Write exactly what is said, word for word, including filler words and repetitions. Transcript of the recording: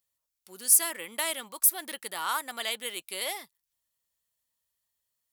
புதுசா ரெண்டாயிரம் புக்ஸ் வந்திருக்குதா நம்ம லைப்ரரிக்கு?